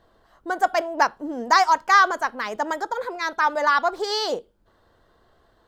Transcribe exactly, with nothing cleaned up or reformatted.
มันจะเป็นแบบได้ออสการ์มาจากไหนแต่มันก็ต้องทำงานตามเวลาป่ะพี่